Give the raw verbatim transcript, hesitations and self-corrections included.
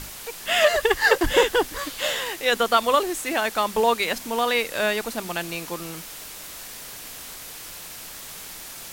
Ja tota, mulla oli siis siihen aikaan blogi, ja sit mulla oli ö, joku semmonen niin kun